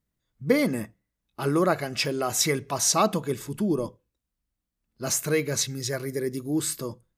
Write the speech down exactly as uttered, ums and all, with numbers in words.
Bene, allora cancella sia il passato che il futuro. La strega si mise a ridere di gusto